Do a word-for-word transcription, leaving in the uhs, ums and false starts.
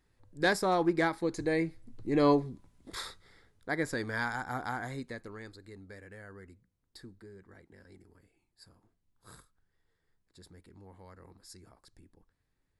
that's all we got for today. You know, like I say, man, I, I, I hate that the Rams are getting better. They're already too good right now anyway. So just make it more harder on the Seahawks people.